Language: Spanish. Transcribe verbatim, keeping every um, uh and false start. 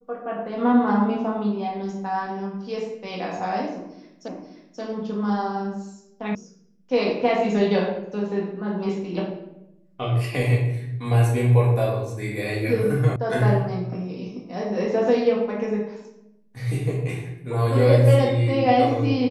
Por parte de mamá, mi familia no es tan fiestera, ¿sabes? Son, son mucho más tranquilos, que, que así soy yo, entonces más mi estilo. Ok, más bien portados, diría yo. Sí, totalmente. Esa esa soy yo, para que sepas. No, yo Oye, pero te sí, iba a todo. decir,